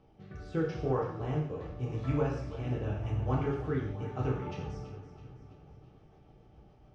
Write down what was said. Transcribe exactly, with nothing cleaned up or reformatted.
Search for Landbook in the U S, Canada, and Wonder Free in other regions.